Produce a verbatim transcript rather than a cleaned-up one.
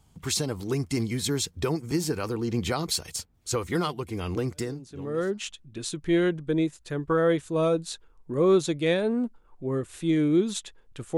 percent of LinkedIn users don't visit other leading job sites. So if you're not looking on LinkedIn... emerged, disappeared beneath temporary floods, rose again, were fused to form